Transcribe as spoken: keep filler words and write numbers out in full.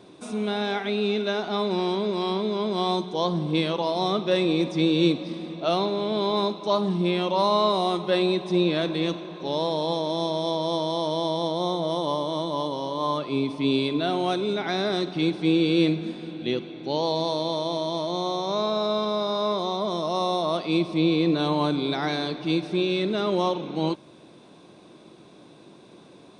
إسماعيل أن طهرا بيتي أن طهرا بيتي للطائفين والعاكفين للطائفين والعاكفين والركع